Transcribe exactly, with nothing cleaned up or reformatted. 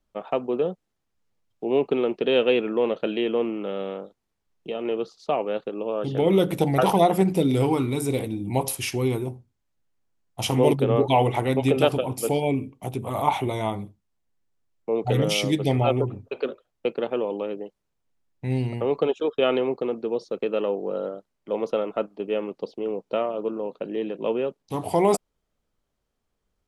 حبه ده. وممكن الانتريه اغير اللون، اخليه لون آه، يعني بس صعب يا اخي اللي هو طب بقول عشان لك، طب ما تاخد، حد. عارف انت اللي هو الازرق المطفي شويه ده، عشان برضه ممكن اه. البقع والحاجات دي ممكن لا بتاعت خ- بس الاطفال هتبقى احلى يعني. ممكن هيمشي آه جدا بس مع لا فك- اللون. فكرة فكرة حلوة والله دي. أنا امم. ممكن اشوف يعني، ممكن ادي بصة كده لو آه، لو مثلا حد بيعمل تصميم وبتاع اقول له خليه لي الابيض. طب خلاص.